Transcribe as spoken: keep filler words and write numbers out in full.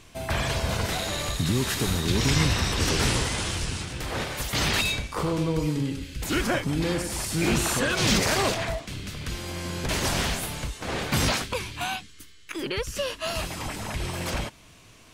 よくとも驚いたことだ。この身熱する苦しい。